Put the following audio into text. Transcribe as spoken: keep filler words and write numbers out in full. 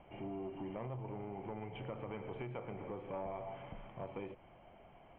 cu Finlanda, vom încerca să avem posesia, pentru că asta, asta este